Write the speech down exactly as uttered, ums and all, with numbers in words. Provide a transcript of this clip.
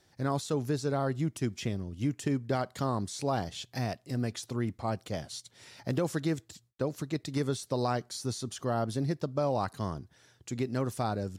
And also visit our YouTube channel, youtube.com slash at MX3 podcast. And don't forget, don't forget to give us the likes, the subscribes, and hit the bell icon to get notified of